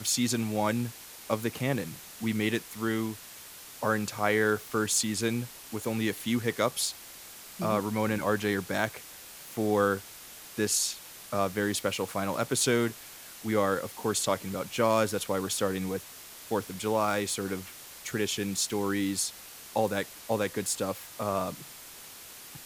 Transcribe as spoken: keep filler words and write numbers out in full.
season one of the canon. We made it through our entire first season with only a few hiccups. Mm-hmm. Uh, Ramona and R J are back for this uh, very special final episode. We are, of course, talking about Jaws. That's why we're starting with fourth of July, sort of tradition, stories, all that all that good stuff. Um,